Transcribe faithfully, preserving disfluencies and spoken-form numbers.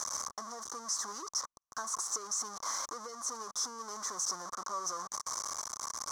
and have things to eat?" asked Stacy, evincing a keen interest in the proposal.